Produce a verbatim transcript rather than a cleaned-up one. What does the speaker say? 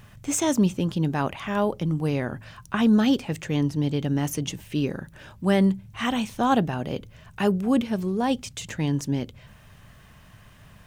This has me thinking about how and where I might have transmitted a message of fear when, had I thought about it, I would have liked to transmit